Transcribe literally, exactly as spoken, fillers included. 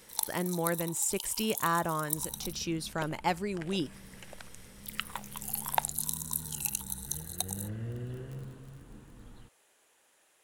and more than sixty add-ons to choose from every week.